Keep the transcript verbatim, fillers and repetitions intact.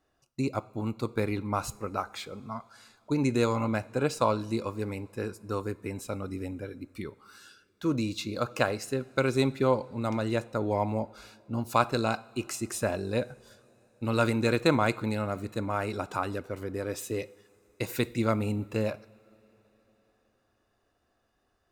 appunto per il mass production, no? Quindi devono mettere soldi ovviamente dove pensano di vendere di più. Tu dici, ok, se per esempio una maglietta uomo non fate la X X L, non la venderete mai, quindi non avete mai la taglia per vedere se effettivamente